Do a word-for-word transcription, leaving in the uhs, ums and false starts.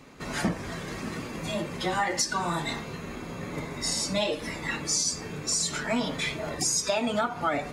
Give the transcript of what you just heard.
Thank God it's gone. The snake, that was strange. It was standing upright.